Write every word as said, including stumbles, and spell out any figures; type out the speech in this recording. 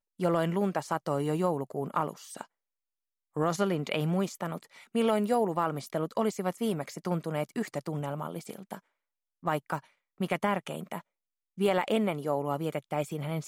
jolloin lunta satoi jo joulukuun alussa. Rosalind ei muistanut, milloin jouluvalmistelut olisivat viimeksi tuntuneet yhtä tunnelmallisilta, vaikka, mikä tärkeintä, vielä ennen joulua vietettäisiin hänen